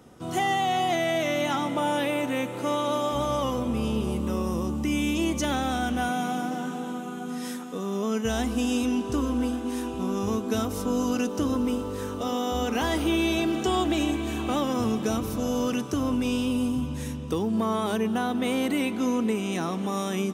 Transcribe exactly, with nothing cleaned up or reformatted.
আমায় রেখো মিনতি জানা, ও রহিম তুমি, ও গফুর তুমি, ও রহিম তুমি, ও গফুর তুমি, তোমার নামের গুণে আমায়